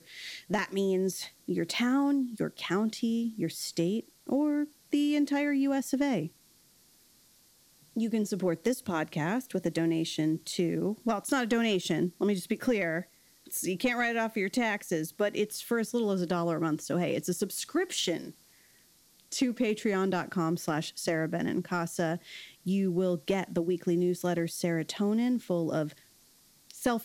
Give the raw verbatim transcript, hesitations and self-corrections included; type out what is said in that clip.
That means your town, your county, your state, or the entire U S of A. You can support this podcast with a donation to, well, it's not a donation. Let me just be clear. It's, you can't write it off of your taxes, but it's for as little as a dollar a month. So, hey, it's a subscription to patreon.com slash Sarah Benincasa. You will get the weekly newsletter Serotonin, full of